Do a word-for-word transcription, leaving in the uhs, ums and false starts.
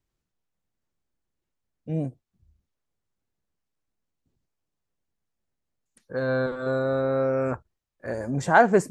امم آه... آه، مش عارف